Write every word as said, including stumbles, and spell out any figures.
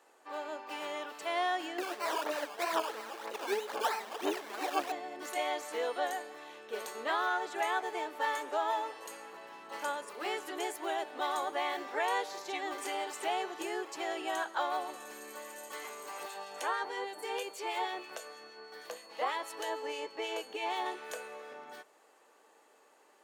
It'll tell you. There's silver, get knowledge rather than find gold. Cause wisdom is worth more than precious jewels. It'll stay with you till you're old. Proverbs eight ten, that's where we begin.